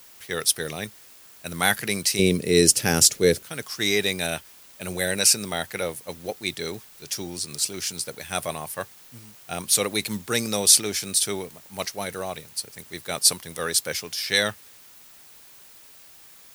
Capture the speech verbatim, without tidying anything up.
here at Spearline. And the marketing team is tasked with kind of creating a an awareness in the market of, of what we do, the tools and the solutions that we have on offer, mm-hmm. um, so that we can bring those solutions to a much wider audience. I think we've got something very special to share.